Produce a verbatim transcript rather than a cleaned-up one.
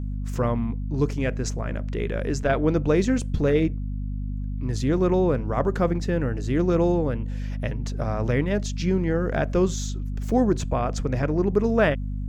from looking at this lineup data is that when the Blazers played Nassir Little and Robert Covington, or Nassir Little and, and uh, Larry Nance Junior at those forward spots when they had a little bit of length,